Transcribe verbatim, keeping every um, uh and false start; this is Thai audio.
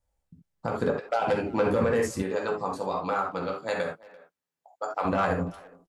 ครับคือแต่มันมันก็ไม่ได้ซีเรียสเรื่องความสว่างมากมันก็แค่แบบก็ทำได้เนอะ